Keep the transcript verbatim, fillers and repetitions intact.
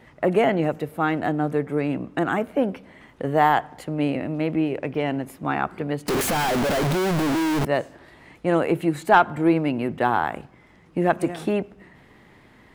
Again, you have to find another dream. And I think that, to me, and maybe, again, it's my optimistic side, but I do believe that, you know, if you stop dreaming, you die. You have to yeah. keep